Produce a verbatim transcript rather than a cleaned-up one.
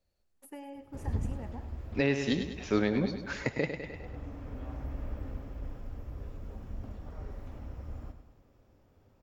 hacer cosas así, ¿verdad? Eh, sí, esos mismos.